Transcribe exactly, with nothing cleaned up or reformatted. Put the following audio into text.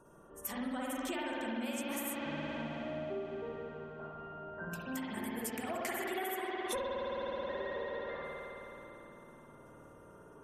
スタンドバイズケアドと命じます。絶対までの時間を稼ぎなさい。